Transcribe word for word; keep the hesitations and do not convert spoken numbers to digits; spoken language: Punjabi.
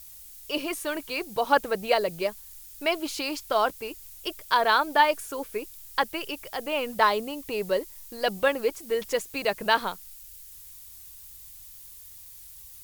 ਇਹ ਸੁਣ ਕੇ ਬਹੁਤ ਵਧੀਆ ਲੱਗਿਆ! ਮੈਂ ਵਿਸ਼ੇਸ਼ ਤੌਰ 'ਤੇ ਇੱਕ ਆਰਾਮਦਾਇਕ ਸੋਫੇ ਅਤੇ ਇੱਕ ਅਧਿਐਨ ਡਾਇਨਿੰਗ ਟੇਬਲ ਲੱਭਣ ਵਿੱਚ ਦਿਲਚਸਪੀ ਰੱਖਦਾ ਹਾਂ।